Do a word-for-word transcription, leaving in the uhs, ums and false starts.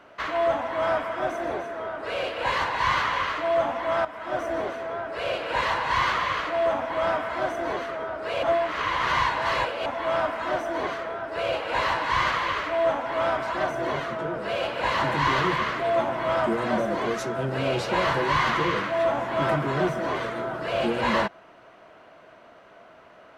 You can do anything.